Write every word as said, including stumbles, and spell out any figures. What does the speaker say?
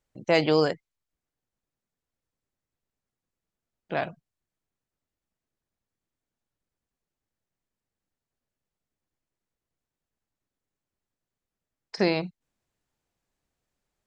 te ayude, claro. Sí,